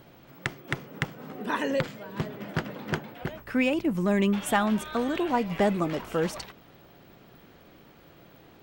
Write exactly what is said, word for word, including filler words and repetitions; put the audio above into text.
Vale, vale. Creative learning sounds a little like bedlam at first,